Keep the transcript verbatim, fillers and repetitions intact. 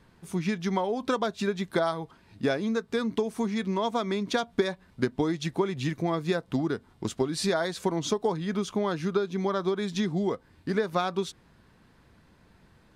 fugir de uma outra batida de carro e ainda tentou fugir novamente a pé, depois de colidir com a viatura. Os policiais foram socorridos com a ajuda de moradores de rua e levados